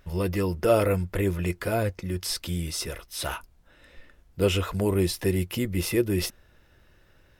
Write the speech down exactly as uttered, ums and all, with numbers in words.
владел даром привлекать людские сердца. Даже хмурые старики, беседуя с